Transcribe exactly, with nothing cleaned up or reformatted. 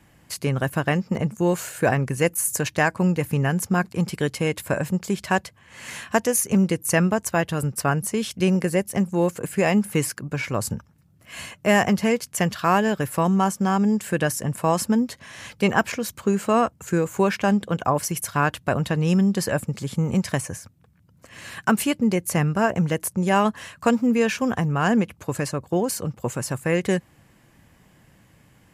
den Referentenentwurf für ein Gesetz zur Stärkung der Finanzmarktintegrität veröffentlicht hat, hat es im Dezember zweitausendzwanzig den Gesetzentwurf für ein F I S C beschlossen. Er enthält zentrale Reformmaßnahmen für das Enforcement, den Abschlussprüfer für Vorstand und Aufsichtsrat bei Unternehmen des öffentlichen Interesses. Am vierten Dezember im letzten Jahr konnten wir schon einmal mit Professor Groß und Professor Felte